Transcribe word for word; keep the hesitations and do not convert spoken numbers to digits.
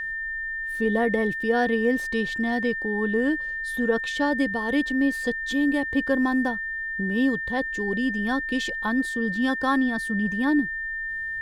Philadelphia rail स्टेशनै दे कोल सुरक्षा दे बारे च में सच्चें गै फिकरमंद आं। में उत्थै चोरी दियां किश अनसुलझियां क्हानियां सुनी दियां न।